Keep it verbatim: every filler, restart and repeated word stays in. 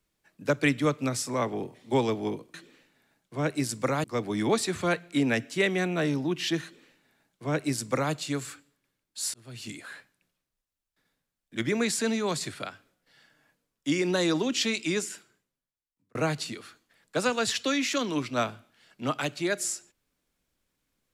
Да придет на славу голову во избрать главу Иосифа и на теме наилучших во из братьев своих. Любимый сын Иосифа и наилучший из братьев. Казалось, что еще нужно? Но отец